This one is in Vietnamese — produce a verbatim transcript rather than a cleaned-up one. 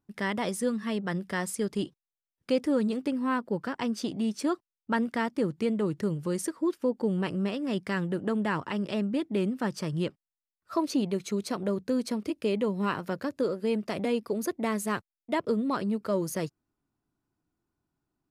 cá đại dương hay bắn cá siêu thị. Kế thừa những tinh hoa của các anh chị đi trước, bắn cá Tiểu Tiên đổi thưởng với sức hút vô cùng mạnh mẽ ngày càng được đông đảo anh em biết đến và trải nghiệm. Không chỉ được chú trọng đầu tư trong thiết kế đồ họa và các tựa game tại đây cũng rất đa dạng, đáp ứng mọi nhu cầu giải trí.